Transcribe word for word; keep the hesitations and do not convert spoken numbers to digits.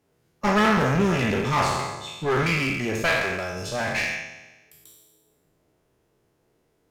Around a million depositors were immediately affected by this action.